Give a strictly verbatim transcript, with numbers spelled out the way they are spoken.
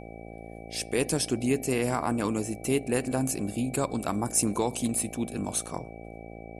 Später studierte er an der Universität Lettlands in Riga und am Maxim-Gorki-Institut in Moskau.